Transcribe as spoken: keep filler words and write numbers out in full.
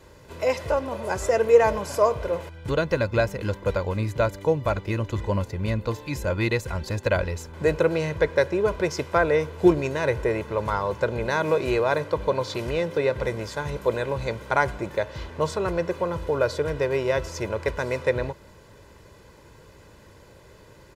Esto nos va a servir a nosotros. Durante la clase, los protagonistas compartieron sus conocimientos y saberes ancestrales. Dentro de mis expectativas principales es culminar este diplomado, terminarlo y llevar estos conocimientos y aprendizajes y ponerlos en práctica, no solamente con las poblaciones de V I H, sino que también tenemos